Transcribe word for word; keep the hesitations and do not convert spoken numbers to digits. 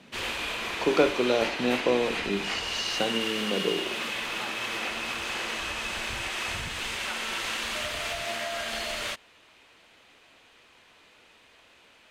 Coca-Cola Pineapple is Sunny Meadow.